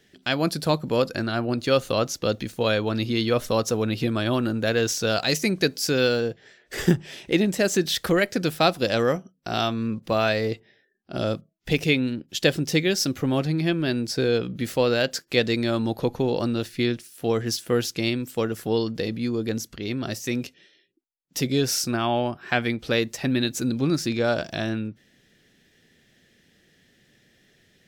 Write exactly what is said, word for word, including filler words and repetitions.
I want to talk about, and I want your thoughts, but before I want to hear your thoughts, I want to hear my own, and that is, uh, I think that uh, Edin Terzic corrected the Favre error um, by uh, picking Stefan Tigges and promoting him, and uh, before that, getting uh, Moukoko on the field for his first game for the full debut against Bremen. I think Tigges now, having played ten minutes in the Bundesliga and